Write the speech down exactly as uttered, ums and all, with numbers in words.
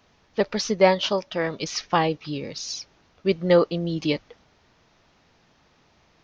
The presidential term is five years, with no immediate